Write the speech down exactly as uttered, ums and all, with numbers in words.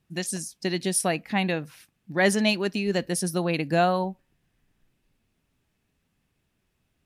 this is, did it just like kind of resonate with you that this is the way to go?